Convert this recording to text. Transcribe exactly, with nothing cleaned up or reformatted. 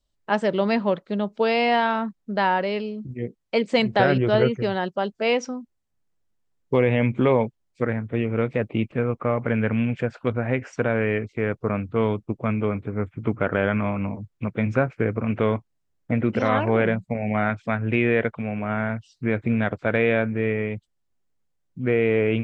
hacer lo mejor que uno pueda, dar el, Yo, el y claro, yo centavito creo que, adicional para el peso. por ejemplo, por ejemplo, yo creo que a ti te ha tocado aprender muchas cosas extra de que de pronto tú cuando empezaste tu carrera no, no, no pensaste, de pronto en tu trabajo Claro, eres como más, más líder, como más de asignar tareas, de, de